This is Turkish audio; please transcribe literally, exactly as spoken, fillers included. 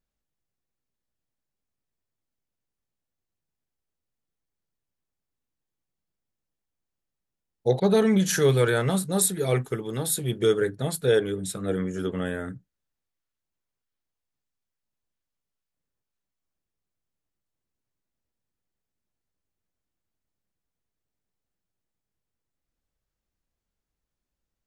O kadar mı içiyorlar ya? Nasıl, nasıl bir alkol bu? Nasıl bir böbrek? Nasıl dayanıyor insanların vücudu buna ya?